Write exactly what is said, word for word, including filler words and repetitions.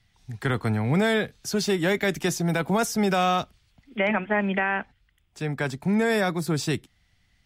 그렇군요. 오늘 소식 여기까지 듣겠습니다. 고맙습니다. 네, 감사합니다. 지금까지 국내외 야구 소식